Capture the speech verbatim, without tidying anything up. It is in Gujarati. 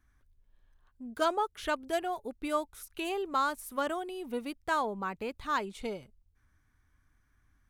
ગમક શબ્દનો ઉપયોગ સ્કેલમાં સ્વરોની વિવિધતાઓ માટે થાય છે.